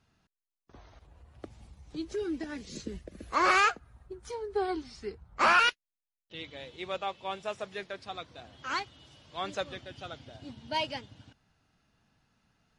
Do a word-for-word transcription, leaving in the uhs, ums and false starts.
Идем дальше. Идем दальше. ठीक है, ये बताओ कौन सा सब्जेक्ट अच्छा लगता है? आ? कौन सब्जेक्ट अच्छा लगता है? बैगन।